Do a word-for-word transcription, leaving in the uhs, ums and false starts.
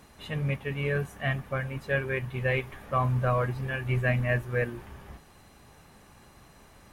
Construction materials and furniture were derived from the original design as well.